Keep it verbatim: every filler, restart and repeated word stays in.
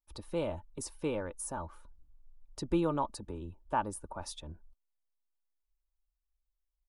To fear is fear itself. To be or not to be, that is the question.